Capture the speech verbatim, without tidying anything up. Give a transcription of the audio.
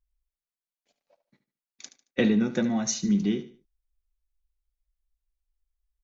Elle est notamment assimilée